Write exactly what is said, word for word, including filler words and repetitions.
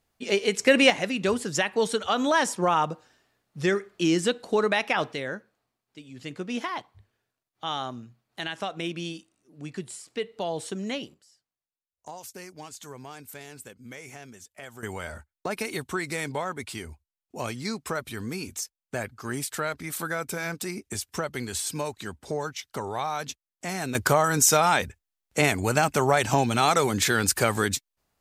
It's going to be a heavy dose of Zach Wilson unless, Rob, there is a quarterback out there that you think could be had. Um, and I thought maybe we could spitball some names. Allstate wants to remind fans that mayhem is everywhere, like at your pregame barbecue. While you prep your meats, that grease trap you forgot to empty is prepping to smoke your porch, garage, and the car inside. And without the right home and auto insurance coverage,